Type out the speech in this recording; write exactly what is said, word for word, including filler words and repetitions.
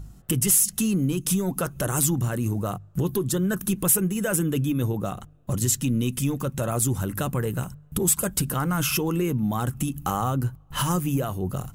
कि जिसकी नेकियों का तराजू भारी होगा वो तो जन्नत की पसंदीदा जिंदगी में होगा, और जिसकी नेकियों का तराजू हल्का पड़ेगा तो उसका ठिकाना शोले मारती आग हाविया होगा।